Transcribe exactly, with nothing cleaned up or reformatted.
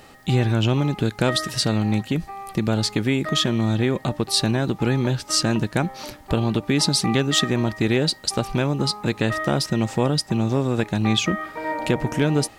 Οι εργαζόμενοι του ΕΚΑΒ στη Θεσσαλονίκη την Παρασκευή είκοσι Ιανουαρίου από τις εννέα το πρωί μέχρι τις έντεκα πραγματοποίησαν συγκέντρωση διαμαρτυρίας σταθμεύοντας δεκαεπτά ασθενοφόρα στην οδό Δωδεκανήσου και αποκλείοντας